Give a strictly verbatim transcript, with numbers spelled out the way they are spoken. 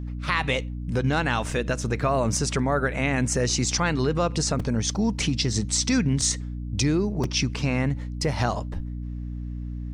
habit, the nun outfit, that's what they call them. Sister Margaret Ann says she's trying to live up to something her school teaches its students. Do what you can to help.